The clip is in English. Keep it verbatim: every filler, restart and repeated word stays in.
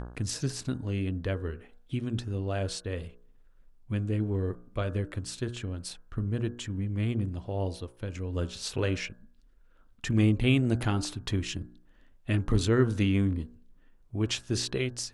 consistently endeavored, even to the last day, when they were, by their constituents, permitted to remain in the halls of federal legislation, to maintain the Constitution and preserve the Union, which the states